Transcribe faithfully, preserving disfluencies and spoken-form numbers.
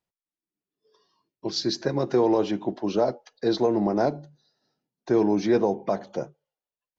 El sistema teològic oposat és l'anomenat Teologia del Pacte.